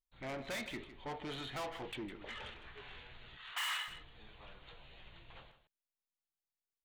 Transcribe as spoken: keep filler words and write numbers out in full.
And thank you. Hope this is helpful to you.